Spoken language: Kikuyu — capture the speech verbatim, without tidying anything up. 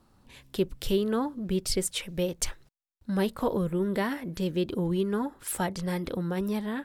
Kipkeino, Beatrice Chebet, Michael Orunga, David Owino, Ferdinand Omanyala,